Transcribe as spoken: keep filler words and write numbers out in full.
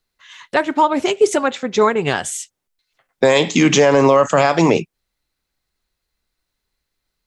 Doctor Palmer, thank you so much for joining us. Thank you, Jen and Laura, for having me.